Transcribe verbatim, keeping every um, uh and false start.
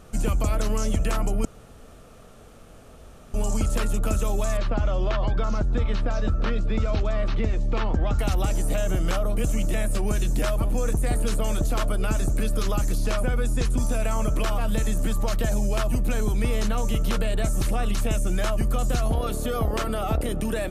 Jump out and run you down, but we when we chase you cause your ass out of luck. I got my stick inside this bitch, then your ass getting stoned. Rock out like it's having metal, bitch we dancing with the devil. I put attachments on the chopper, now this bitch look like a shell. seven six two tat on the block, I let this bitch bark at whoever. You play with me and don't get get back, that's a slightly chance of now. You caught that horse, she'll runner, I can't do that.